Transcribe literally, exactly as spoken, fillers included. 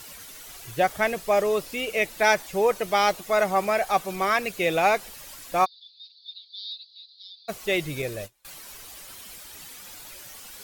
जखन पड़ोसी एकटा छोट बात पर हमर अपमान केलक तऽ चढ़ि गेलै।